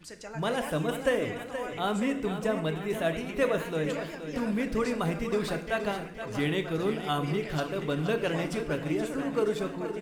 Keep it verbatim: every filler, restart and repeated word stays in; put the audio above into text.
मला समजतंय, आम्ही तुमच्या मदतीसाठी इथे बसलोय. तुम्ही थोडी माहिती देऊ शकता का, जेणेकरून आम्ही खातं बंद करण्याची प्रक्रिया सुरू करू शकू.